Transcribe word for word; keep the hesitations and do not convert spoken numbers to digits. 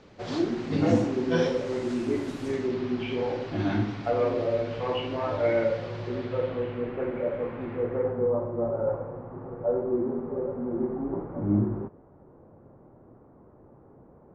Alors, euh, franchement, euh, félicitations, je me fais la sortie de faire de la avec les autres qui nous écoutent.